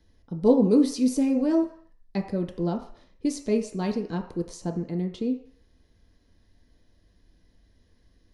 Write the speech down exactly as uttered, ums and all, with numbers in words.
A bull moose, you say, Will? Echoed Bluff, his face lighting up with sudden energy.